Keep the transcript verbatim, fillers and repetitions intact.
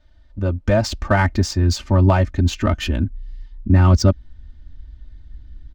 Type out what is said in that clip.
the best practices for life construction. Now it's up